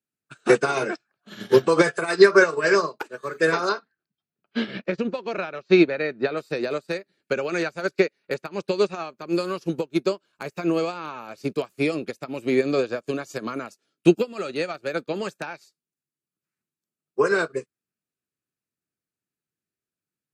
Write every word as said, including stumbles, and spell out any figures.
¿Qué tal? Un poco extraño, pero bueno, mejor que nada. Es un poco raro, sí, Beret, ya lo sé, ya lo sé. Pero bueno, ya sabes que estamos todos adaptándonos un poquito a esta nueva situación que estamos viviendo desde hace unas semanas. ¿Tú cómo lo llevas, Beret? ¿Cómo estás? Bueno,